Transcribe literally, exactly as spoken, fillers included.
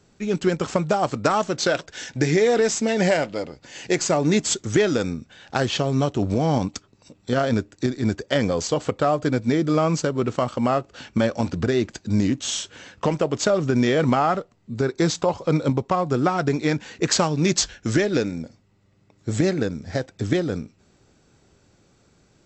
drieëntwintig van David. David zegt, de Heer is mijn herder. Ik zal niets willen. I shall not want. Ja, in het, in, in het Engels. Toch? Vertaald in het Nederlands hebben we ervan gemaakt, mij ontbreekt niets. Komt op hetzelfde neer, maar er is toch een, een bepaalde lading in. Ik zal niets willen. Willen, het willen.